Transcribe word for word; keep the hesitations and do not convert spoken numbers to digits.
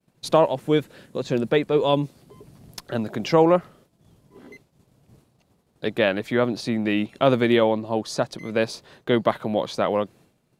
Start off with, got to turn the bait boat on and the controller. Again, if you haven't seen the other video on the whole setup of this, go back and watch that one.